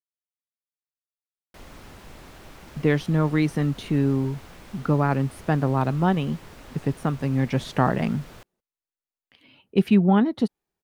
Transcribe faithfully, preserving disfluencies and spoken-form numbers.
There's no reason to go out and spend a lot of money if it's something you're just starting. If you wanted to